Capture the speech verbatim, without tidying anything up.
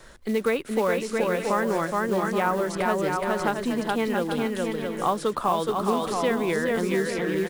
In the Great Forest, far north, far north, Yowler's cousins, Tufty the Canada, also called Luke Serrier and Luke